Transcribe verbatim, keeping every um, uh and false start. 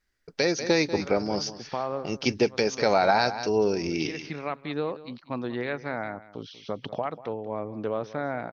de pesca y compramos un ocupado, kit de pesca barato y quieres ir rápido y cuando llegas a, pues, a tu cuarto o a donde vas a,